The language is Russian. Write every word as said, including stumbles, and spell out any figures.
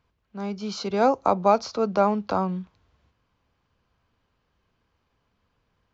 найди сериал аббатство даунтон